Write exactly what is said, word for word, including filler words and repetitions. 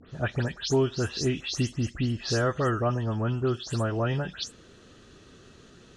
I can expose this H T T P server running on Windows to my Linux.